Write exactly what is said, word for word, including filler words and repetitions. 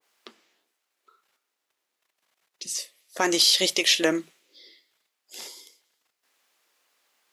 Das fand ich richtig schlimm.